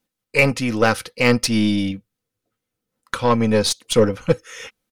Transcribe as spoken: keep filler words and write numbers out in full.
anti-left, anti-communist sort of